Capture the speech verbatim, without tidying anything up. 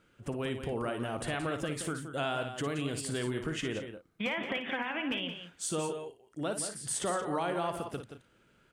the wave pool right now. Tamara, thanks for uh, joining us today. We appreciate it. Yes, thanks for having me. So let's start right off at the